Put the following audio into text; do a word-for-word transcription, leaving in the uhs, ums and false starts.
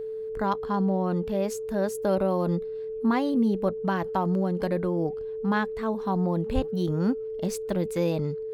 เพราะฮอร์โมนเทสโทสเตอโรนไม่มีบทบาทต่อมวลกระดูกมากเท่าฮอร์โมนเพศหญิงเอสโตรเจน